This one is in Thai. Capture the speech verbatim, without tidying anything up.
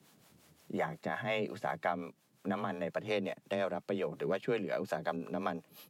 อยากจะให้อุตสาหกรรมน้ำมันในประเทศเนี่ยได้รับประโยชน์หรือว่าช่วยเหลืออุตสาหกรรมน้ำมัน